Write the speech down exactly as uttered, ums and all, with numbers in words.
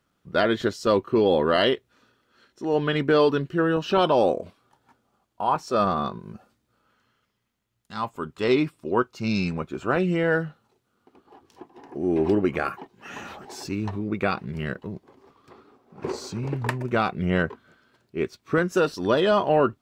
That is just so cool, right? It's a little mini build Imperial shuttle. Awesome. Now for day fourteen, which is right here. Ooh, who do we got? Let's see who we got in here. Ooh. Let's see who we got in here. It's Princess Leia